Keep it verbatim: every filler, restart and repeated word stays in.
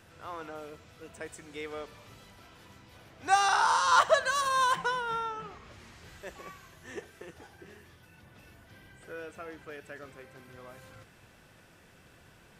Oh no, the Titan gave up. No! No! So that's how we play Attack on Titan in real life.